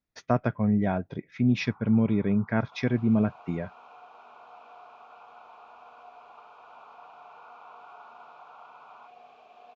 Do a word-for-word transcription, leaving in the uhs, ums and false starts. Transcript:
Stata con gli altri, finisce per morire in carcere di malattia.